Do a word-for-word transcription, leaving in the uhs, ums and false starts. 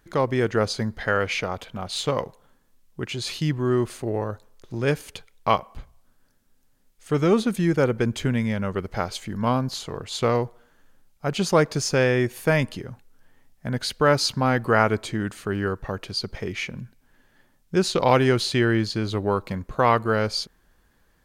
I'll be addressing Parashat Naso, which is Hebrew for lift up. For those of you that have been tuning in over the past few months or so, I'd just like to say thank you and express my gratitude for your participation. This audio series is a work in progress.